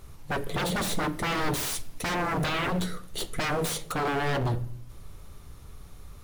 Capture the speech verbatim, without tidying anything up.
A plaza se encuentra en Steamboat Springs, Colorado.